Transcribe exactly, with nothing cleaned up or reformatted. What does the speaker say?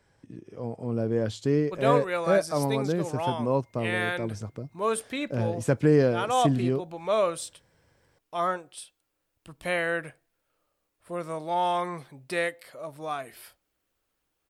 On, on l'avait acheté. Euh, euh, à un moment donné, il s'est fait mordre par, le, par le serpent. Euh, il s'appelait euh, Silvio. People, but most aren't prepared for the long dick of life.